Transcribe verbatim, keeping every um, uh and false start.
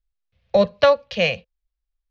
어떻게